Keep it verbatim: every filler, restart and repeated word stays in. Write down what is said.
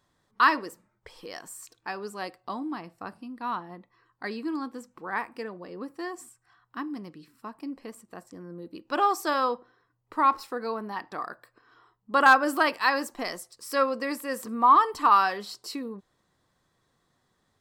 I was pissed. I was like, oh my fucking God. Are you going to let this brat get away with this? I'm going to be fucking pissed if that's the end of the movie. But also, props for going that dark. But I was like, I was pissed. So there's this montage to